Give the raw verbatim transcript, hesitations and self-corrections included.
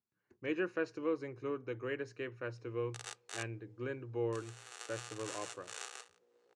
Major festivals include the Great Escape Festival and Glyndebourne Festival Opera.